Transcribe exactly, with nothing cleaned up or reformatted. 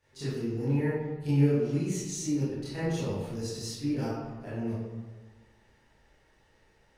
linear, can you at least see the potential for this to speed up at an